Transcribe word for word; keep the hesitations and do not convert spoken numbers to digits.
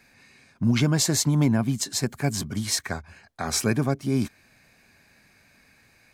Můžeme se s nimi navíc setkat zblízka a sledovat jejich